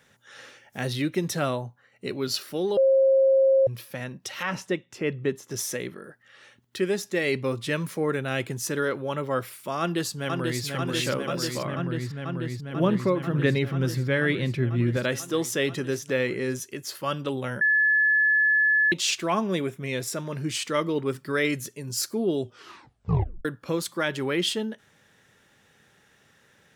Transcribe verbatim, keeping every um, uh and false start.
As you can tell, it was full of and fantastic tidbits to savor. To this day, both Jim Ford and I consider it one of our fondest memories from the show thus far. One quote from Denny from this very interview that I still say to this day is, "It's fun to learn." It's strongly with me as someone who struggled with grades in school, post-graduation,